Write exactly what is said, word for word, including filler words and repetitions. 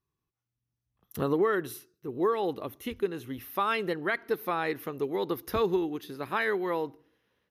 In other words, the world of Tikkun is refined and rectified from the world of Tohu, which is the higher world,